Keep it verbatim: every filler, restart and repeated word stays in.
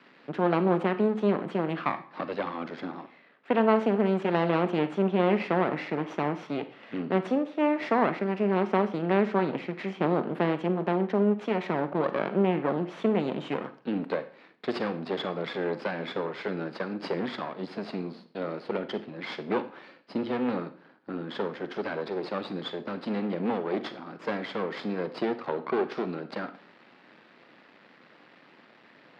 主栏目嘉宾金友，金友你好。好的，江好，主持人好。非常高兴和您一起来了解今天首尔市的消息。嗯，那今天首尔市的这条消息，应该说也是之前我们在节目当中介绍过的内容新的延续了。嗯，对。之前我们介绍的是在首尔市呢将减少一次性呃塑料制品的使用。今天呢，嗯，首尔市出台的这个消息呢是到今年年末为止啊，在首尔市内的街头各处呢将